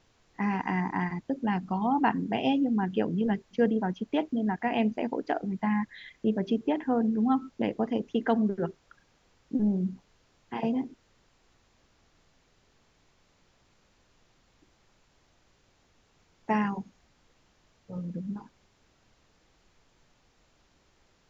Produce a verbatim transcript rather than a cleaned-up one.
À à à, tức là có bản vẽ nhưng mà kiểu như là chưa đi vào chi tiết nên là các em sẽ hỗ trợ người ta đi vào chi tiết hơn đúng không? Để có thể thi công được. Ừ, hay đấy. Cao. Ừ, đúng rồi.